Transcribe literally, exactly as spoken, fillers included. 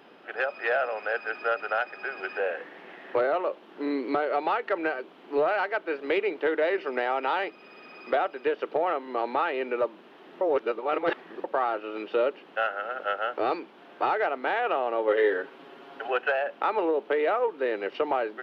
could help you out on that. There's nothing I can do with that. Well, I might come down. Well, I got this meeting two days from now, and I ain't about to disappoint them on my end of the the prizes and such. Uh-huh, uh-huh. I'm, I got a mat on over here. What's that? I'm a little P O'd then if somebody's